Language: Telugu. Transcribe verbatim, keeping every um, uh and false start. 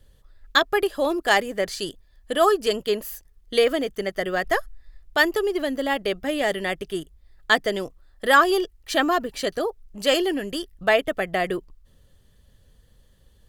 అప్పటి హోం కార్యదర్శి రోయ్ జెంకిన్స్ లేవనెత్తిన తరువాత, పంతొమ్మిది వందల డబ్బై ఆరు నాటికి అతను రాయల్ క్షమాభిక్షతో జైలు నుండి బయటపడ్డాడు.